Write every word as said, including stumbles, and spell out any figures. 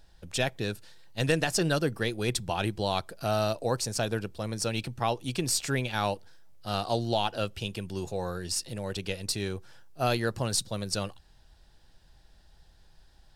objective. And then that's another great way to body block uh, orcs inside their deployment zone. You can probably you can string out uh, a lot of pink and blue horrors in order to get into uh, your opponent's deployment zone.